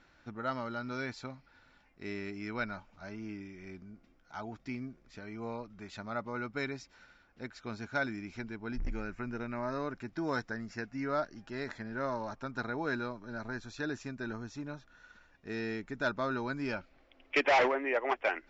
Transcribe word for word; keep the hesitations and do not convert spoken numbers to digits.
el programa hablando de eso, eh, y bueno, ahí eh, Agustín se avivó de llamar a Pablo Pérez, ex concejal y dirigente político del Frente Renovador, que tuvo esta iniciativa y que generó bastante revuelo en las redes sociales y entre los vecinos. Eh, ¿Qué tal, Pablo? Buen día. ¿Qué tal? Buen día, ¿cómo están?